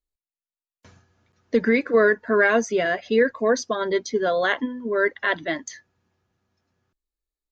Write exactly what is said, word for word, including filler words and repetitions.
The Greek word "parousia" here corresponded to the Latin word "advent".